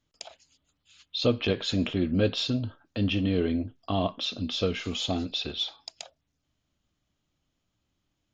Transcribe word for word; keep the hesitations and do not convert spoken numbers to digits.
Subjects include medicine, engineering, arts and social sciences.